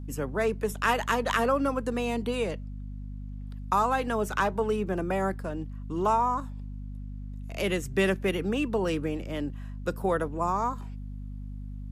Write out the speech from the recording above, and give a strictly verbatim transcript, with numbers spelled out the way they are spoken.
He's a rapist. I, I, I don't know what the man did. All I know is I believe in American law. It has benefited me believing in the court of law.